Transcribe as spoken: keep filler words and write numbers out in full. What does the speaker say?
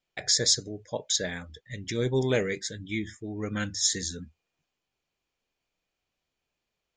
accessible pop sound, enjoyable lyrics and youthful romanticism.